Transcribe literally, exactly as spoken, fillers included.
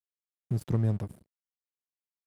инструментов